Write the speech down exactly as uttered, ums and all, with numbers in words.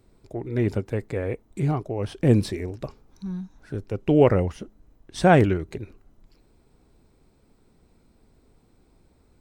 kun niitä tekee ihan kuin olisi ensi-ilta. Hmm. Sitten tuoreus säilyykin.